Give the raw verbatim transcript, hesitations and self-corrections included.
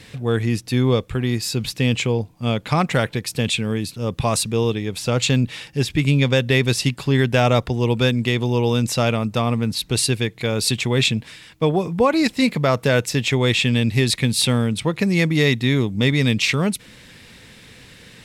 where he's due a pretty substantial uh, contract extension, or he's a possibility of such. And uh, speaking of Ed Davis, he cleared that up a little bit and gave a little insight on Donovan's specific uh, situation. But what, what do you think about that situation and his concerns? What can the N B A do? Maybe an insurance?